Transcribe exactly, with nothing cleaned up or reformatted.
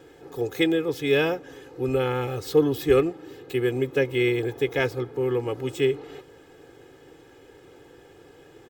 con generosidad una solución que permita que en este caso el pueblo mapuche